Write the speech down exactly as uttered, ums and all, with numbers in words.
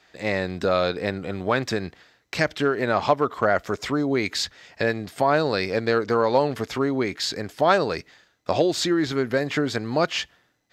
and uh, and and went and kept her in a hovercraft for three weeks, and then finally, and they're they're alone for three weeks, and finally, the whole series of adventures and much